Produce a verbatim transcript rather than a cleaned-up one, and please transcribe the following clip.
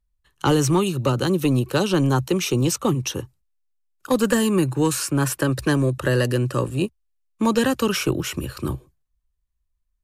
Ale z moich badań wynika, że na tym się nie skończy. Oddajmy głos następnemu prelegentowi. Moderator się uśmiechnął.